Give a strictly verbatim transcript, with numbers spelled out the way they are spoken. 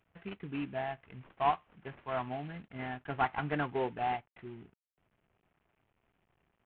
happy to be back in stock just for a moment, because uh, like I'm gonna go back to